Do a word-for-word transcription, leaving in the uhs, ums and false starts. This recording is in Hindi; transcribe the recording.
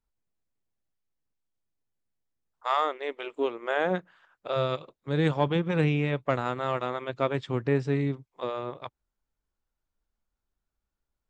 हाँ नहीं बिल्कुल, मैं अ, मेरी हॉबी भी रही है पढ़ाना वढ़ाना। मैं काफी छोटे से ही